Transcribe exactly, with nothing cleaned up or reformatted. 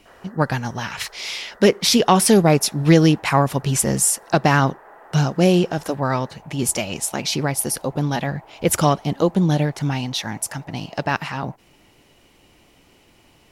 we're going to laugh. But she also writes really powerful pieces about the way of the world these days. Like she writes this open letter. It's called An Open Letter to My Insurance Company, about how